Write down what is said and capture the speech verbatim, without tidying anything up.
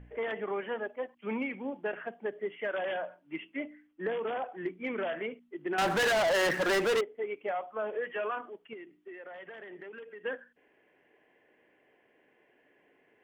يا روجانك تنيبو درختنا الشرايا دشتي لورا لإمرالي دنابرا خريبري تيكي عطله إجلان وكي رايدار الدولة ده